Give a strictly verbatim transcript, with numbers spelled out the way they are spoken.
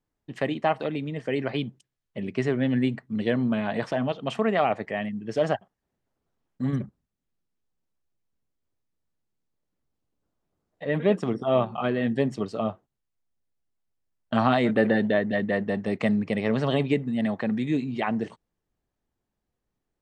الفريق، تعرف تقول لي مين الفريق الوحيد اللي كسب البريمير ليج من غير ما يخسر اي ماتش؟ مشهوره دي أوي على فكره، يعني ده سؤال سهل. امم الانفنسبلز، اه اه الانفنسبلز اه. اه أيوة، ده ده ده ده ده ده, ده كان كان كان موسم غريب جدا يعني، وكانوا بيجوا عند